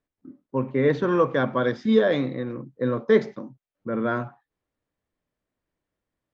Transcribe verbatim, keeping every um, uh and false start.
porque eso es lo que aparecía en, en, en los textos, ¿verdad?